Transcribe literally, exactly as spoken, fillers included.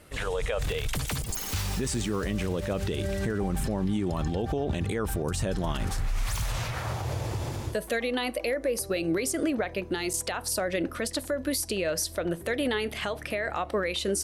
Incirlik Update. This is your Incirlik Update, here to inform you on local and Air Force headlines. The thirty-ninth Air Base Wing recently recognized Staff Sergeant Christopher Bustillos from the thirty-ninth Healthcare Operations